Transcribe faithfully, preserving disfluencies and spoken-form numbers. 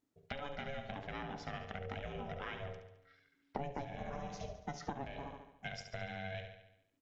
Tengo entendido que la final va a ser el treinta y uno de mayo. treinta y uno de mayo, sí, es correcto. Este...